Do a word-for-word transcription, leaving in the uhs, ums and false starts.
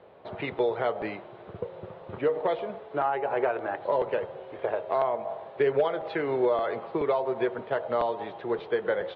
people have the... Do you have a question? No, I got, I got it, Max. Oh, okay. Go ahead. Um, they wanted to uh, include all the different technologies to which they've been exposed.